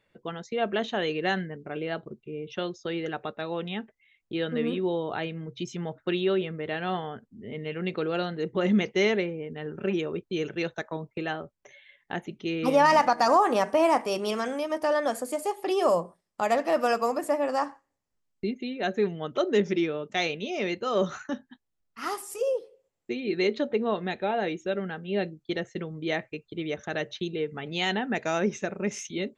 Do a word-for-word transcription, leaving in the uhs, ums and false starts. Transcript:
Conocí la playa de grande en realidad, porque yo soy de la Patagonia y donde Ujú. vivo hay muchísimo frío y en verano en el único lugar donde te puedes meter es en el río, ¿viste? Y el río está congelado. Así que Allá va la mm, Patagonia, espérate, mi hermano un día me está hablando de eso, si hace frío. Ahora lo que me lo pongo a pensar es verdad. sí, sí, hace un montón de frío, cae nieve, todo. Ah, sí. Sí, de hecho tengo, me acaba de avisar una amiga que quiere hacer un viaje, quiere viajar a Chile mañana, me acaba de avisar recién.